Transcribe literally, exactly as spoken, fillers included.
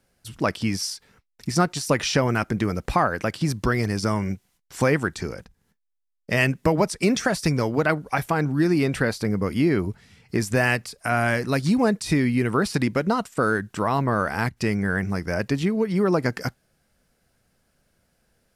like he's he's not just like showing up and doing the part, like he's bringing his own flavor to it. And but what's interesting though, what I, I find really interesting about you is that uh, like you went to university, but not for drama or acting or anything like that. Did you? What you were like a, a